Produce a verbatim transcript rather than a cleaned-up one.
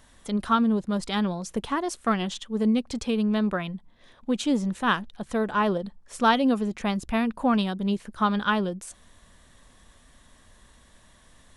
In common with most animals, the cat is furnished with a nictitating membrane, which is, in fact, a third eyelid, sliding over the transparent cornea beneath the common eyelids.